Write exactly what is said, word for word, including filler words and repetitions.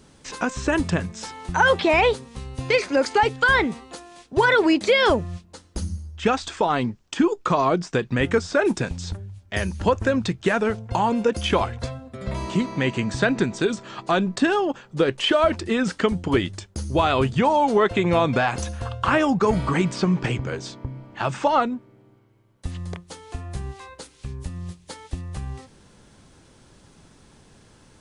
A sentence. Okay, this looks like fun. What do we do? Just find two cards that make a sentence and put them together on the chart. Keep making sentences until the chart is complete. While you're working on that, I'll go grade some papers. Have fun!